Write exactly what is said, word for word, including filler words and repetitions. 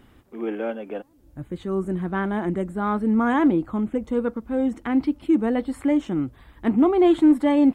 We will learn again. Officials in Havana and exiles in Miami conflict over proposed anti-Cuba legislation, and Nominations Day in